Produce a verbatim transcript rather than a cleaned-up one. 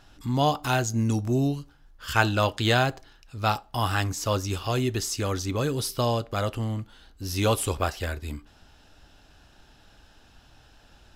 ما از نبوغ، خلاقیت و آهنگسازی های بسیار زیبای استاد براتون زیاد صحبت کردیم.